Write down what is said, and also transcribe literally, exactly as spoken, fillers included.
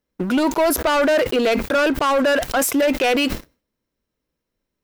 glucose powder, Electral powder असले carry